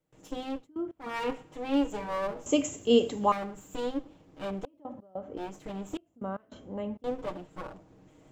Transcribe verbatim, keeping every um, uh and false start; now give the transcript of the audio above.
T two five three zero six eight one C, and date of birth is twenty-sixth March nineteen thirty-four.